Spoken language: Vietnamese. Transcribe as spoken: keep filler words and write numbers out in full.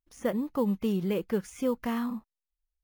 dẫn cùng tỷ lệ cược siêu cao.